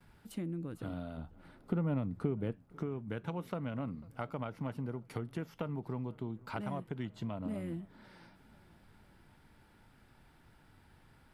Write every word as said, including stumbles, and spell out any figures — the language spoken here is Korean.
있는 거죠. 아, 그러면은 그, 메, 그 메타버스 하면은 아까 말씀하신 대로 결제 수단 뭐 그런 것도 가상화폐도 네. 있지만은 네.